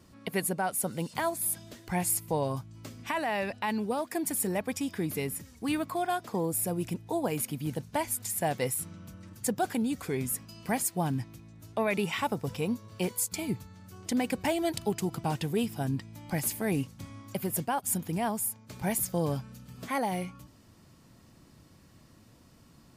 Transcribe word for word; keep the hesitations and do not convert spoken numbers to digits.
If it's about something else, press four. Hello and welcome to Celebrity Cruises. We record our calls so we can always give you the best service. To book a new cruise, press one. Already have a booking? It's two. To make a payment or talk about a refund, press three. If it's about something else, press four. Hello.